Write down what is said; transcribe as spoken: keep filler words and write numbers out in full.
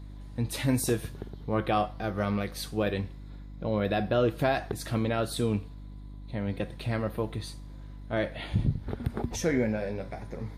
intensive workout ever. I'm like sweating. Don't worry, that belly fat is coming out soon. Can't even get the camera focused. Alright, I'll show you in the, in the bathroom.